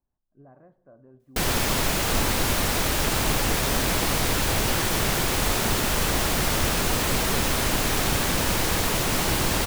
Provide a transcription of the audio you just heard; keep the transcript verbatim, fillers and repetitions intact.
La resta dels jugadors